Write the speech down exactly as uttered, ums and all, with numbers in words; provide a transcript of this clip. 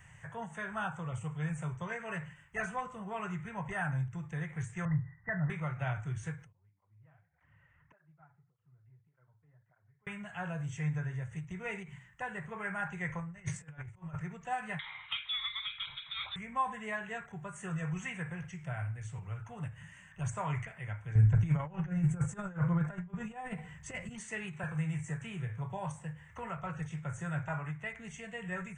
Ha confermato la sua presenza autorevole e ha svolto un ruolo di primo piano in tutte le questioni che hanno riguardato il settore immobiliare. Dal dibattito sulla direttiva europea Case Queen alla vicenda degli affitti brevi, dalle problematiche connesse alla riforma tributaria, gli immobili e alle occupazioni abusive, per citarne solo alcune. La storica e rappresentativa organizzazione della proprietà immobiliare si è inserita con iniziative, proposte, con la partecipazione a tavoli tecnici e delle audizioni